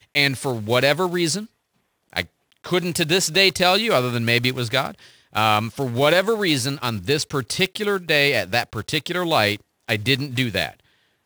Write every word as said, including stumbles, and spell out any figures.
And for whatever reason, I couldn't to this day tell you, other than maybe it was God, um, for whatever reason, on this particular day, at that particular light, I didn't do that.